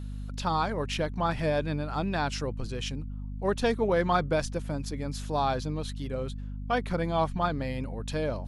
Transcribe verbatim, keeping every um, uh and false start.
tie or check my head in an unnatural position, or take away my best defense against flies and mosquitoes by cutting off my mane or tail.